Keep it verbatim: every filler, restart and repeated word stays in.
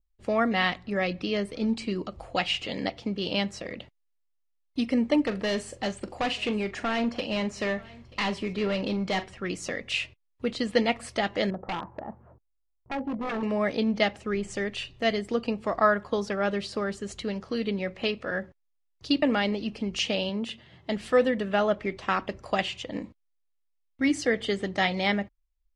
format your ideas into a question that can be answered. You can think of this as the question you're trying to answer as you're doing in-depth research, which is the next step in the process. As you're doing more in-depth research, that is looking for articles or other sources to include in your paper, keep in mind that you can change and further develop your topic question. Research is a dynamic